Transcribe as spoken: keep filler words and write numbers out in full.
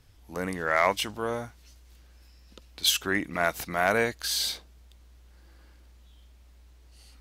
linear algebra, discrete mathematics,